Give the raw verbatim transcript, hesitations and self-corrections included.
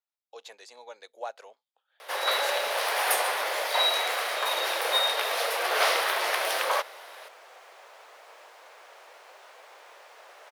ochenta y cinco cuarenta y cuatro.